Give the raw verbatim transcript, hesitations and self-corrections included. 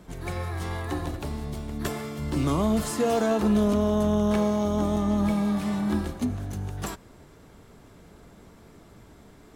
Но все равно